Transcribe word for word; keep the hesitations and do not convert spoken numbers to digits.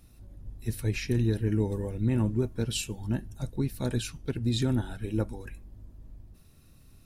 E fai scegliere loro almeno due persone a cui fare supervisionare i lavori.